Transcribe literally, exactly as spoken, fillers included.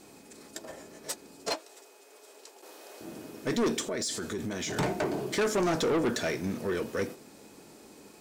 I do it twice for good measure. Careful not to over-tighten or you'll break